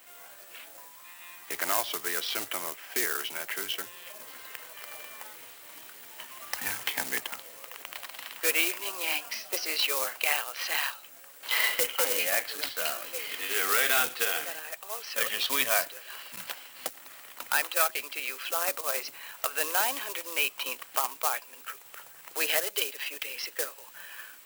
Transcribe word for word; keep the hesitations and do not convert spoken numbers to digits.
It can also be a symptom of fear, isn't that true, sir? Yeah, it can be, Tom. Good evening, Yanks. This is your gal, Sal. Hey, Axel Sal. Yeah, right on time. There's your sweetheart. I'm talking to you flyboys of the nine hundred eighteenth Bombardment Group. We had a date a few days ago.